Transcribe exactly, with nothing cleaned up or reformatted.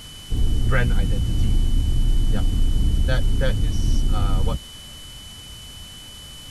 brand identity. Yeah, that that is uh, what